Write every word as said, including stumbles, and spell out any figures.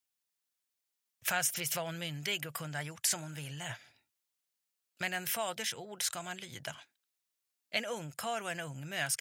Fast visst var hon myndig och kunde ha gjort som hon ville. Men en faders ord ska man lyda. En ungkar och en ungmö